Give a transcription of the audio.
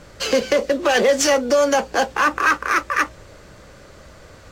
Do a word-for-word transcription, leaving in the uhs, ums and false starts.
Parece a dona.